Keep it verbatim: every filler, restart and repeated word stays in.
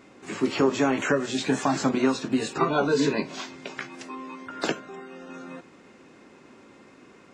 If we kill Johnny, Trevor's just going to find somebody else to be his punk. I'm not listening.